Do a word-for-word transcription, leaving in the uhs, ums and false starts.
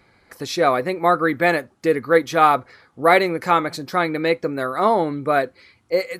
the show. I think Marguerite Bennett did a great job writing the comics and trying to make them their own, but it,